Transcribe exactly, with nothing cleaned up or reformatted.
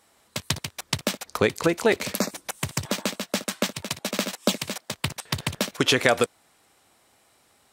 Click, click, click. We check out the